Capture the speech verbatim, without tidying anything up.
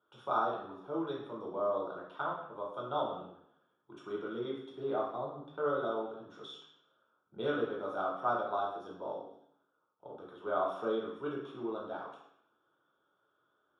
justified in withholding from the world an account of a phenomenon which we believe to be of unparalleled interest, merely because our private life is involved, or because we are afraid of ridicule and doubt.